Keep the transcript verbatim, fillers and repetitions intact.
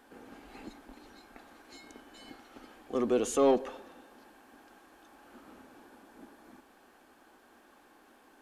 A little bit of soap.